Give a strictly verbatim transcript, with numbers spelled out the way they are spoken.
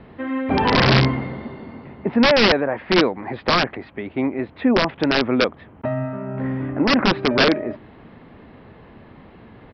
It's an area that I feel, historically speaking, is too often overlooked. And right across the road is